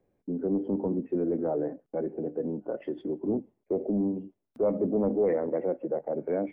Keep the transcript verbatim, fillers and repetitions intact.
fiindcă nu sunt condițiile legale care să le permită acest lucru. Și oricum, doar de bunăvoie angajații, dacă ar vrea,